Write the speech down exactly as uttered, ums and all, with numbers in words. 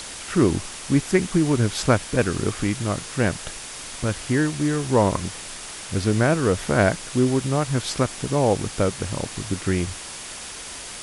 True, we think we would have slept better if we'd not dreamt, but here we are wrong. As a matter of fact, we would not have slept at all without the help of the dream.